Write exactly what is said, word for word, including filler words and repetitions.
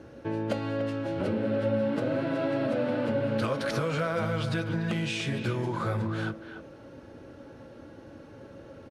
Тот, кто жаждет, нищий духом,